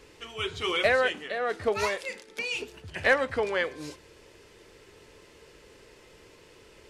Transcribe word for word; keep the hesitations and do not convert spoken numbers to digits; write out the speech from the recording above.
Who was true? Eric, Erica went. Erica went.